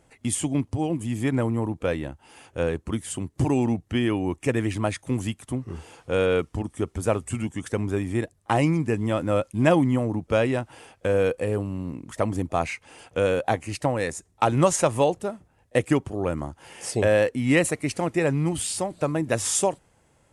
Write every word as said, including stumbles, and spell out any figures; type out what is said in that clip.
E segundo ponto, viver na União Europeia. É por isso que sou um pró-europeu cada vez mais convicto, porque apesar de tudo o que estamos a viver, ainda na União Europeia é um, estamos em paz. A questão é essa. A nossa volta é que é o problema. Sim. E essa questão é ter a noção também da sorte